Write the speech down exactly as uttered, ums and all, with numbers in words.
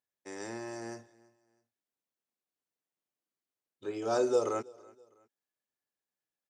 Eh, Rivaldo Ron